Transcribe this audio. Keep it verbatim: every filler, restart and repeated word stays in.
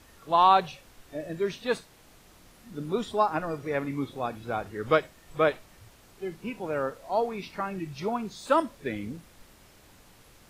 lodge, and, and there's just the moose lodge. I don't know if we have any moose lodges out here, but but there are people that are always trying to join something